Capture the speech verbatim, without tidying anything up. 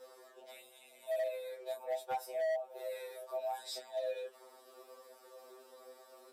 de un espacio de, como es el